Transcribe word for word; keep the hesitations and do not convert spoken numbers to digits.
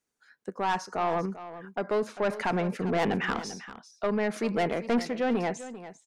The Glass Golem, are both forthcoming from Random House. Omer Friedlander, thanks for joining us.